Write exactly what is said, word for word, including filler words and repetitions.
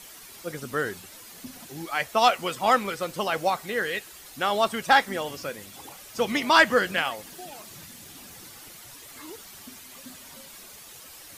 Look, it's a bird. Who I thought was harmless until I walked near it. Now it wants to attack me all of a sudden. So meet my bird now.